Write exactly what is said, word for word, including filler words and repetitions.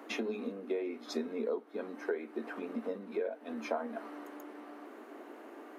initially engaged in the opium trade between India and China.